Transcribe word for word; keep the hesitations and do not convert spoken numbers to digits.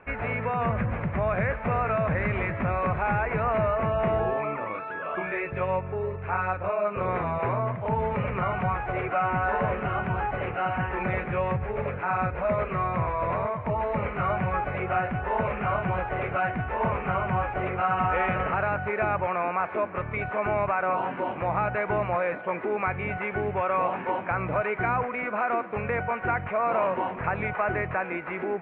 महेश्वर हेले सहाय तुले जपुथा धन ओम नमः शिवाय तुले जपुथा धन ओम नमः शिवाय ओम नमः शिवाय ओम नमः शिवाय धारा श्रावण मास प्रति सोमवार महादेव महेश को मागी जीवु बर कांधरे काउड़ी भार तुंडे पंचाक्षर खाली पादे चली जीवु